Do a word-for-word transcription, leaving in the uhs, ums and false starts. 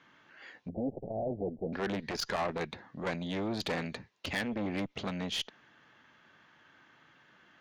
These files are generally discarded when used and can be replenished.